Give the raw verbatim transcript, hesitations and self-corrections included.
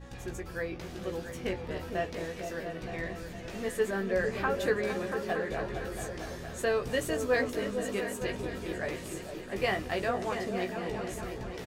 This is a great little tidbit that Eric's written in here. And this is under How to Read with the Tethered Elements. So this is where things get sticky, he writes. Again, I don't want to make rules.